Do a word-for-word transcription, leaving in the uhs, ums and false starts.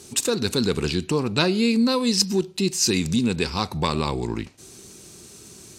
fel de fel de vrăjitori, dar ei n-au izbutit să-i vină de hac balaurului.